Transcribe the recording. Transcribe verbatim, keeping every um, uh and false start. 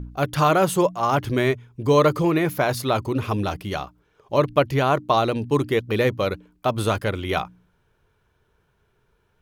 अठारह सौ आठ में गोरखों ने फैसलाकुन हमला किया और पटियार पालमपुर के किले पर कब्जा कर लिया।